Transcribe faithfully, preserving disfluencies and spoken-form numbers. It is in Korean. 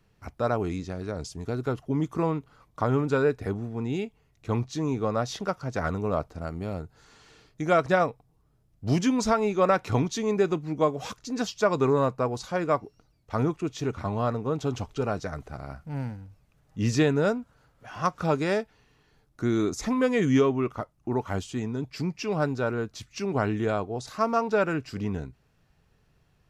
같다라고 얘기하지 않습니까? 그러니까 오미크론 감염자들 대부분이 경증이거나 심각하지 않은 걸로 나타나면, 그러니까 그냥 무증상이거나 경증인데도 불구하고 확진자 숫자가 늘어났다고 사회가 방역 조치를 강화하는 건 전 적절하지 않다. 음. 이제는 명확하게 그 생명의 위협으로 갈 수 있는 중증 환자를 집중 관리하고 사망자를 줄이는